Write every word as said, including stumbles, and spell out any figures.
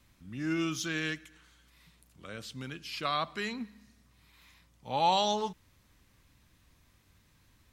music, last-minute shopping, all